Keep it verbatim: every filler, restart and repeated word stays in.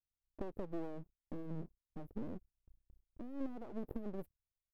both of you and of you. And you know that we can be